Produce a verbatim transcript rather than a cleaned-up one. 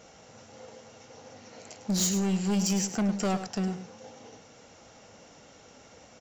джой выйди из контакта